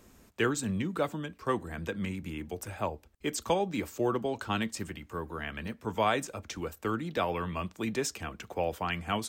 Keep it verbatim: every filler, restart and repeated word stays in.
There is a new government program that may be able to help. It's called the Affordable Connectivity Program, and it provides up to a thirty dollars monthly discount to qualifying households